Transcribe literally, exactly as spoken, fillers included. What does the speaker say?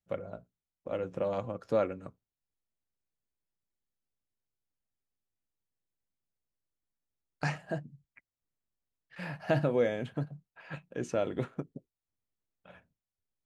para, para el trabajo actual, ¿o no? Bueno, es algo.